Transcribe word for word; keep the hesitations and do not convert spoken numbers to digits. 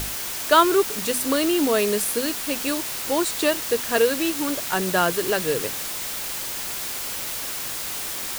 کمرُک جسمٲنی معائنہٕ سۭتۍ ہیٚکِو پوسچر تہٕ خرٲبی ہُنٛد اندازٕ لگٲوِتھ۔